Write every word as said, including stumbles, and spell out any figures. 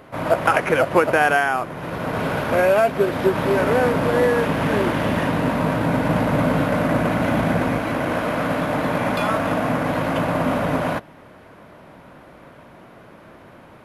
I could have put that out. Hey, I could have put that right there, too.